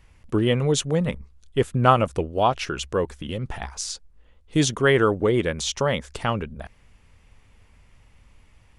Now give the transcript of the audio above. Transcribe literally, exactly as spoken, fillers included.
Brienne was winning, if none of the Watchers broke the impasse. His greater weight and strength counted now.